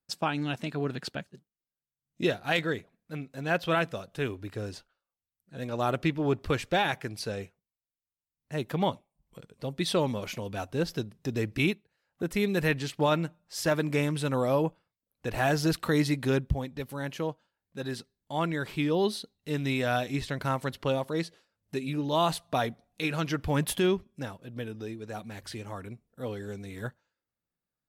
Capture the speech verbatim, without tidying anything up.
satisfying than I think I would have expected. Yeah, I agree. And and that's what I thought too, because I think a lot of people would push back and say, hey, come on, don't be so emotional about this. Did, did they beat the team that had just won seven games in a row, that has this crazy good point differential, that is on your heels in the uh, Eastern Conference playoff race, that you lost by eight hundred points to? Now, admittedly, without Maxey and Harden earlier in the year.